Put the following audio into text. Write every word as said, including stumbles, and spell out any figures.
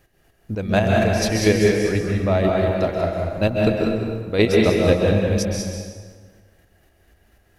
The manga series written by Yutaka Nentata, based on the anime.